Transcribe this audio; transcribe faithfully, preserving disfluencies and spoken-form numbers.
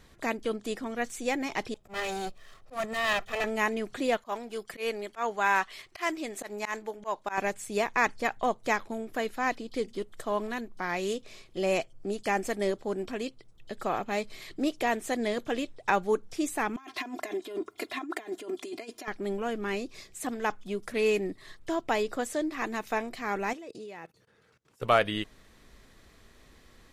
การโจมตีของรัสเซียในอาทิตย์ใหม่หัวหน้าพลังงานนิวเคลียร์ของยูเครนเล่าว่าท่านเห็นสัญญาณบ่งบอกว่ารัสเซียอาจจะออกจากโรงไฟฟ้าที่ถูกหยุดครองนั่นไปและมีการเสนอผลผลิตขออภัยมีการเสนอผลิตอาวุธที่สามารถทำการโจมทำการโจมตีได้จากหนึ่งร้อยไมล์สำหรับยูเครนต่อไปขอเชิญท่านรับฟังข่าวรายละเอียดสบายดี